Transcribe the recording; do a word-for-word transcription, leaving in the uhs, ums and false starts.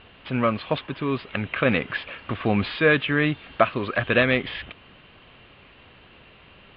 and runs hospitals and clinics, performs surgery, battles epidemics,